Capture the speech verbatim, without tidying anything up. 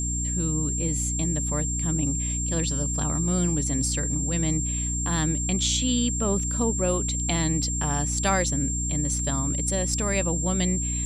who is in the forthcoming Killers of the Flower Moon, was in Certain Women, um, and she both co-wrote and uh, stars in, in this film. It's a story of a woman